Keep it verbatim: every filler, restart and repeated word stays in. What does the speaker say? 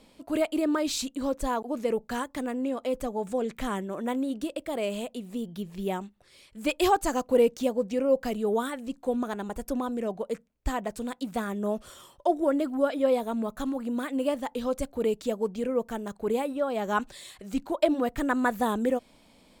kuria irema ici ihota gutheruka kana niyo etagwo volcano na ningi ikarehe ithingithia. Thi ihotaga kurekia guthiururuka riũa thikũ magana matatu ma mĩrongo ĩtandatũ na ithano. Ũguo nĩguo yoyaga mwaka mũgima nigetha ihote kurekia guthiururuka na kuria yoyaga thikũ ĩmwe kana mathaa mĩrongo